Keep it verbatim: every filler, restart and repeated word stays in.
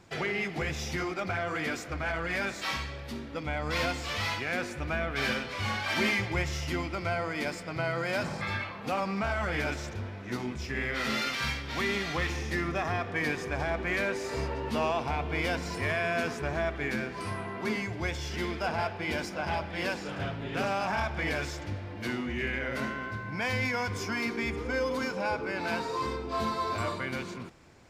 We wish you the merriest, the merriest, the merriest, yes, the merriest. We wish you the merriest, the merriest, the merriest you'll cheer. We wish you the happiest, the happiest, the happiest, yes, the happiest. We wish you the happiest, the happiest, the happiest, the happiest New Year. May your tree be filled with happiness, happiness and